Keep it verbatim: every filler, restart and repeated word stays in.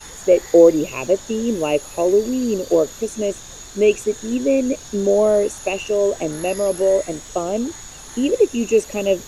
that already have a theme like Halloween or Christmas makes it even more special and memorable and fun, even if you just kind of